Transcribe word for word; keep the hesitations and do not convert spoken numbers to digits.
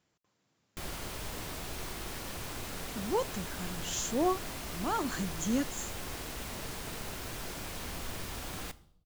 Вот и хорошо, молодец.